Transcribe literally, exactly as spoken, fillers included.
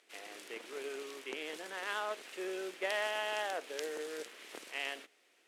and they grew in and out together, and